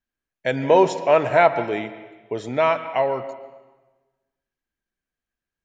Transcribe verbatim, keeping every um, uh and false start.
And most unhappily was not our